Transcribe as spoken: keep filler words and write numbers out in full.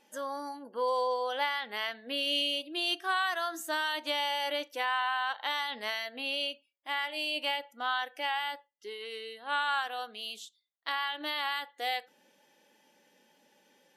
Zunkból el nem így, míg háromszál gyertyá, el nem ég, elégett már kettő, három is, elmehettek.